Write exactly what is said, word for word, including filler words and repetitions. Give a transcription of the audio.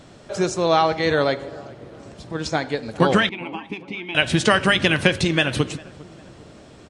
This little alligator, like, we're just not getting the cold. We're drinking in about fifteen minutes. We start drinking in fifteen minutes. Which